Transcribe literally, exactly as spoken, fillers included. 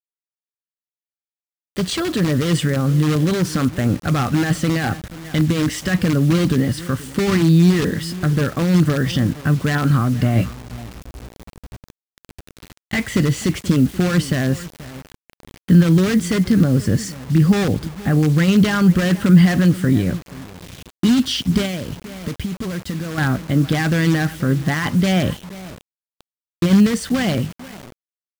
The children of Israel knew a little something about messing up and being stuck in the wilderness for forty years of their own version of Groundhog Day. Exodus sixteen four says, "Then the Lord said to Moses, Behold, I will rain down bread from heaven for you. Each day the people are to go out and gather enough for that day. In this way,